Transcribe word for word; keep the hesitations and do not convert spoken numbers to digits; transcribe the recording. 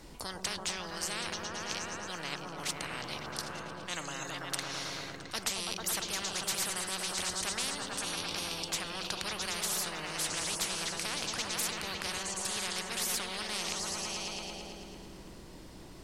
contagiosa, non è mortale. Meno male. Oggi sappiamo che ci sono nuovi trattamenti e c'è molto progresso sulla ricerca e quindi si può garantire alle persone